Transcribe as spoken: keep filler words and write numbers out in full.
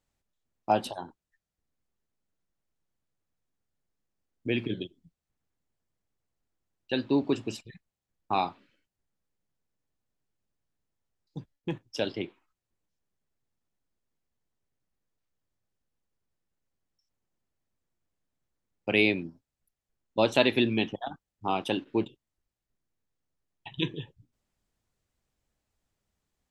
अच्छा। बिल्कुल बिल्कुल। चल तू कुछ पूछ ले। हाँ। चल ठीक। प्रेम। बहुत सारी फिल्म में थे हाँ। हाँ चल पूछ।